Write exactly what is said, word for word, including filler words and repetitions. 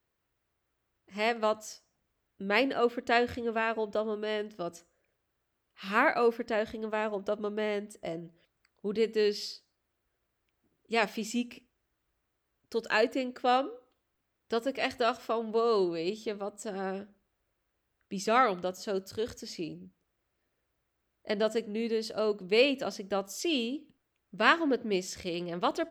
hè, wat mijn overtuigingen waren op dat moment, wat haar overtuigingen waren op dat moment en hoe dit dus ja, fysiek tot uiting kwam, dat ik echt dacht van wow, weet je, wat uh, bizar om dat zo terug te zien. En dat ik nu dus ook weet, als ik dat zie, waarom het misging en wat er